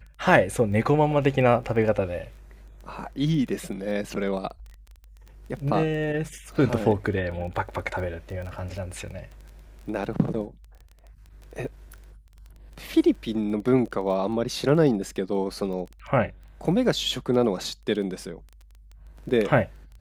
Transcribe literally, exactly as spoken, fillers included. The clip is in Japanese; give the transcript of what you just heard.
はい、そう、猫まんま的な食べ方で。あ、いいですね、それは。やっぱ、で、スプーンとフォーはい。クでもうパクパク食べるっていうような感じなんですよね。なるほど。え、フィリピンの文化はあんまり知らないんですけど、その、はい。米が主食なのは知ってるんですよ。で、はい。